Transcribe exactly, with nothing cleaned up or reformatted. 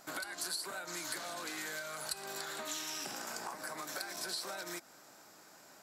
Back, just let me go, yeah. I'm coming back, just let me